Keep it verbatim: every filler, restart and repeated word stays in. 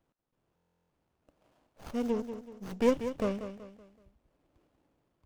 салют сбер т